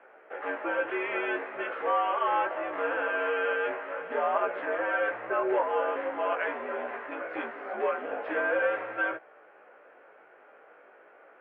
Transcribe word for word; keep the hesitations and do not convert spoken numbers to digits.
قبلتني خادمك يا جنة والله عندي تسوى الجنة.